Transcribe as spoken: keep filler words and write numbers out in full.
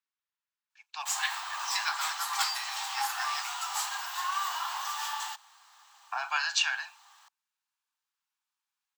Víctor, sí, la camioneta con la que estoy ahí. Ah, me parece chévere.